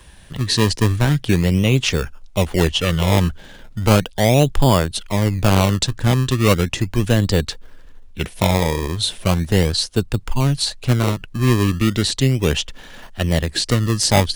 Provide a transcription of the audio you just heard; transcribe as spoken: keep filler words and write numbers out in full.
exists a vacuum in nature, of which a none, but all parts are bound to come together to prevent it. It follows from this that the parts cannot really be distinguished, and that extended selves